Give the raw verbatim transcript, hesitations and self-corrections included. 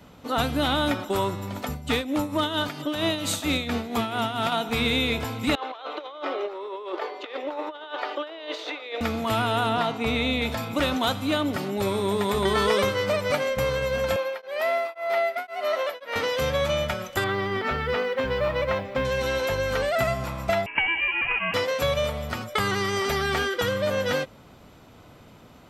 Αγαπώ και μου βάλε σημάδι, διαμαντό μου και μου βάλε σημάδι, βρε μάτια μου.